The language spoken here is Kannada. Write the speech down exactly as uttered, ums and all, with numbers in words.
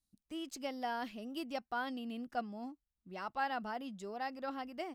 ಇತ್ತೀಚ್ಗೆಲ್ಲ ಹೆಂಗಿದ್ಯಪ್ಪಾ ನಿನ್ ಇನ್ಕಮ್ಮು? ವ್ಯಾಪಾರ ಭಾರೀ ಜೋರಾಗಿರೋ ಹಾಗಿದೆ.